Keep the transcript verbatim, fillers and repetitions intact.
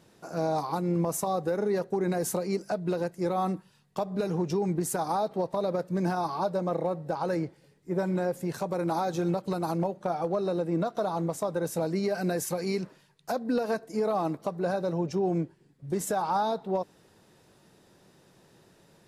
عن مصادر يقول أن إسرائيل أبلغت إيران قبل الهجوم بساعات وطلبت منها عدم الرد عليه. إذن في خبر عاجل نقلا عن موقع ولا الذي نقل عن مصادر إسرائيلية أن إسرائيل أبلغت إيران قبل هذا الهجوم بساعات و